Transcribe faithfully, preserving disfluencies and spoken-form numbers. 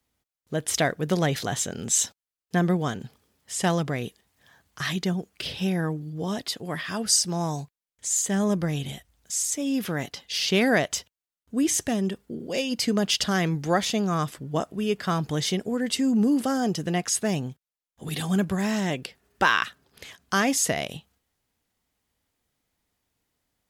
Let's start with the life lessons. Number one, celebrate. I don't care what or how small. Celebrate it, savor it, share it. We spend way too much time brushing off what we accomplish in order to move on to the next thing. We don't want to brag. Bah! I say,